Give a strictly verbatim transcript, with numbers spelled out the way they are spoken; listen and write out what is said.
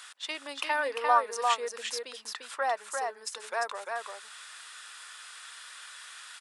She had been she carried, been along, carried along as if she had been, she had been speaking to Fred, Fred instead of Mister Fairbrother.